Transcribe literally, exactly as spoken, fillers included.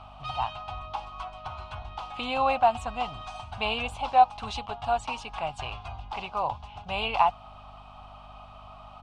브이오에이 방송은 매일 새벽 두 시부터 세 시까지 그리고 매일 아침